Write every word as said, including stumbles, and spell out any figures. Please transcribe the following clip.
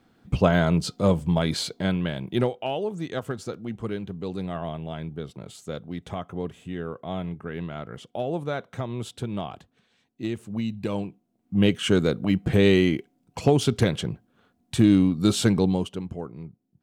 plans of Mice and Men. You know, all of the efforts that we put into building our online business that we talk about here on Gray Matters, all of that comes to naught if we don't make sure that we pay close attention to the single most important